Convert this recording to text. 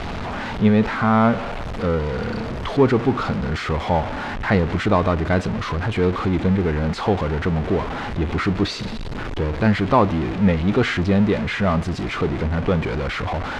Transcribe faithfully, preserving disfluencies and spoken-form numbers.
因为他呃拖着不肯的时候，他也不知道到底该怎么说，他觉得可以跟这个人凑合着这么过也不是不行，对，但是到底哪一个时间点是让自己彻底跟他断绝的时候，